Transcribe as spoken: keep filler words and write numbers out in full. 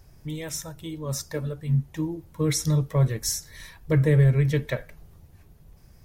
Miyazaki was developing two personal projects, but they were rejected.